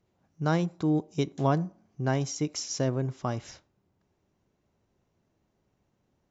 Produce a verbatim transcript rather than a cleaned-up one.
nine two eight one nine six seven five